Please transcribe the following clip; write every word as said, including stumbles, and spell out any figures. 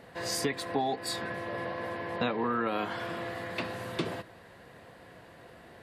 six bolts that were uh,